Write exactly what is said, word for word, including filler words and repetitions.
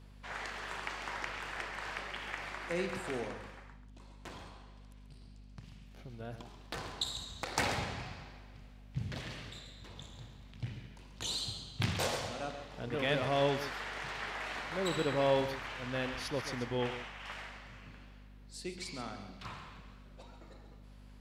eight four. From there. And again, hold. A little bit of hold, and then slotting the ball. six nine.